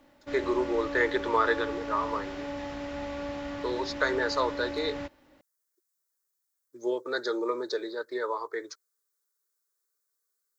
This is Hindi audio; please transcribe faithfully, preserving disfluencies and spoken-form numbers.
के गुरु बोलते हैं कि तुम्हारे घर में राम आएंगे, तो उस टाइम ऐसा होता है कि वो अपना जंगलों में चली जाती है, वहां पे एक